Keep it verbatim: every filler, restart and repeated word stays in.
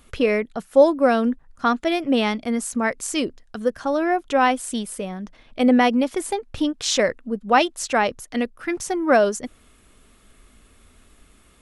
appeared a full-grown, confident man in a smart suit of the color of dry sea sand, in a magnificent pink shirt with white stripes and a crimson rose